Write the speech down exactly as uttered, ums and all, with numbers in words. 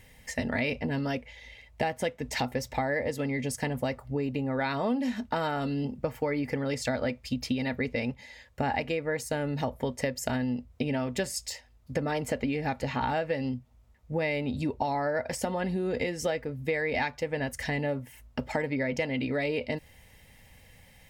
right? And I'm like, that's like the toughest part, is when you're just kind of like waiting around um, before you can really start like P T and everything. But I gave her some helpful tips on, you know, just the mindset that you have to have. And when you are someone who is like very active and that's kind of a part of your identity, right? And